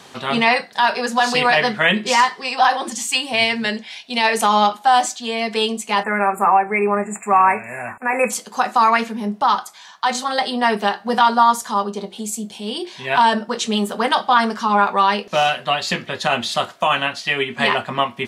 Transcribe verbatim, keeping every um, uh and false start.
You know, uh, it was when see we were at the Prince. Yeah, we, I wanted to see him, and you know, it was our first year being together, and I was like, oh, I really want to just drive. Yeah, yeah. And I lived quite far away from him, but I just want to let you know that with our last car, we did a P C P, yeah. um, which means that we're not buying the car outright. But like simpler terms, it's like a finance deal. You pay yeah. like a monthly